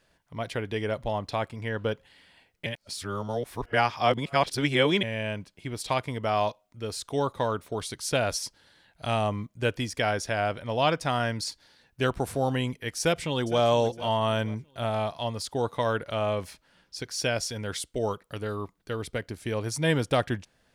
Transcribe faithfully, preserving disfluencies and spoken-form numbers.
I might try to dig it up while I'm talking here, but and he was talking about the scorecard for success um, that these guys have. And a lot of times they're performing exceptionally well on uh, on the scorecard of success in their sport or their, their respective field. His name is Doctor